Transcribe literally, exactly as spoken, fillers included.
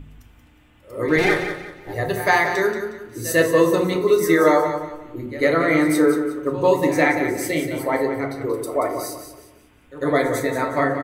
Over here, we had to factor. We set both of them equal to zero. We get our answer. They're both exactly the same. That's why I didn't have to do it twice. Everybody understand that part?